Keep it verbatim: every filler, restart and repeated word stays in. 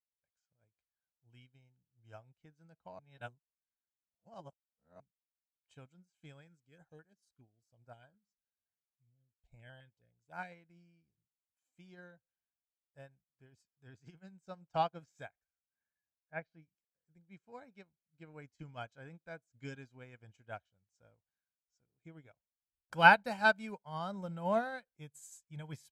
like leaving young kids in the car. You know, well, uh, children's feelings get hurt at school sometimes. You know, parent anxiety, fear, and there's there's even some talk of sex. Actually, I think before I give give away too much, I think that's good as way of introduction. So, so here we go. Glad to have you on, Lenore. It's, you know, we